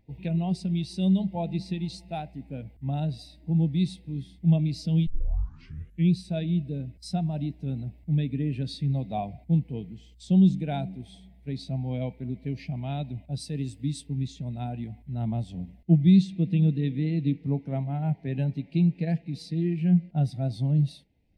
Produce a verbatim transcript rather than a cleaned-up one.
Porque a nossa missão não pode ser estática, mas, como bispos, uma missão em saída samaritana, uma igreja sinodal, com todos. Somos gratos, Frei Samuel, pelo teu chamado a seres bispo missionário na Amazônia. O bispo tem o dever de proclamar perante quem quer que seja as razões